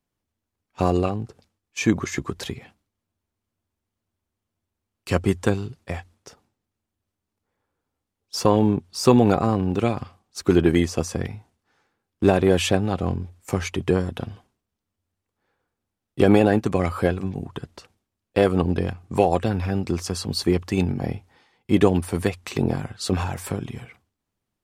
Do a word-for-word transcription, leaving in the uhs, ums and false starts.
Halland tjugohundratjugotre. Kapitel ett. Som så många andra, skulle det visa sig, lärde jag känna dem först i döden. Jag menar inte bara självmordet, även om det var den händelse som svepte in mig i de förvecklingar som här följer.